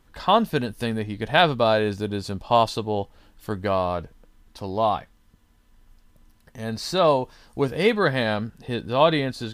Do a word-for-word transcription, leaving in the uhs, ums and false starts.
confident thing that he could have about it is that it is impossible for God to lie. And so, with Abraham, his audience is